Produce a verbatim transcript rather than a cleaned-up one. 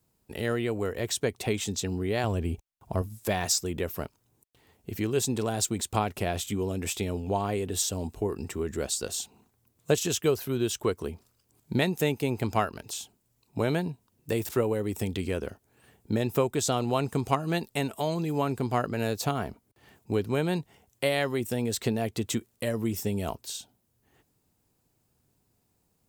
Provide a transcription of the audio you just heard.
an area where expectations and reality are vastly different. If you listened to last week's podcast, you will understand why it is so important to address this. Let's just go through this quickly. Men think in compartments. Women, they throw everything together. Men focus on one compartment and only one compartment at a time. With women, everything is connected to everything else.